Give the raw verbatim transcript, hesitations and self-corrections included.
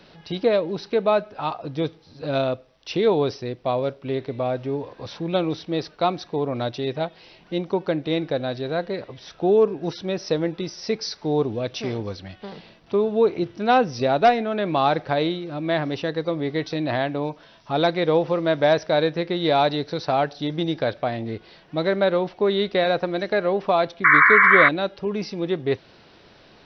ठीक है। उसके बाद जो छः ओवर से पावर प्ले के बाद जो असूलन उसमें कम स्कोर होना चाहिए था, इनको कंटेन करना चाहिए था कि स्कोर उसमें छिहत्तर स्कोर हुआ छः ओवर्स में, तो वो इतना ज़्यादा इन्होंने मार खाई। मैं हमेशा कहता हूँ विकेट्स इन हैंड हो, हालांकि रऊफ़ और मैं बहस कर रहे थे कि ये आज एक सौ साठ ये भी नहीं कर पाएंगे, मगर मैं रऊफ़ को यही कह रहा था, मैंने कहा रऊफ़ आज की विकेट जो है ना थोड़ी सी मुझे बेहतर